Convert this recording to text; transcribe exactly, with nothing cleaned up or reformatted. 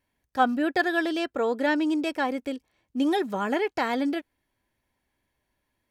കമ്പ്യൂട്ടറുകളിലെ പ്രോഗ്രാമിംഗിൻറെ കാര്യത്തിൽ നിങ്ങൾ വളരെ ടാലന്റഡ്